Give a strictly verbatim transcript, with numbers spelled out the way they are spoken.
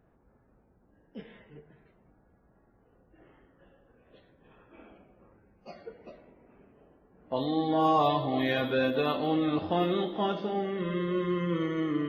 الله يبدأ الخلق ثم